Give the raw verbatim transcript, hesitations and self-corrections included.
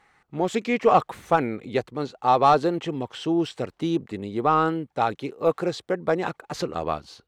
موسیقی چھُ اکھ فن یتھ منٛز آوازن چھِ مخصوٗص ترتیٖب دِنہٕ یِوان تاکہِ ٲخرس پٮ۪ٹھ بنہِ اکھ اصل آواز۔